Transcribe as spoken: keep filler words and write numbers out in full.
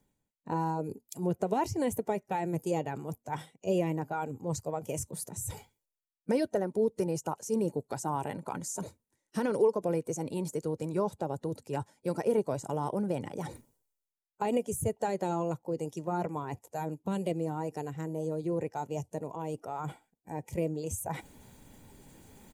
Ähm, mutta varsinaista paikkaa emme tiedä, mutta ei ainakaan Moskovan keskustassa. Mä juttelen Putinista Sinikukka-Saaren kanssa. Hän on ulkopoliittisen instituutin johtava tutkija, jonka erikoisalaa on Venäjä. Ainakin se taitaa olla kuitenkin varmaa, että tämän pandemia-aikana hän ei ole juurikaan viettänyt aikaa Kremlissä.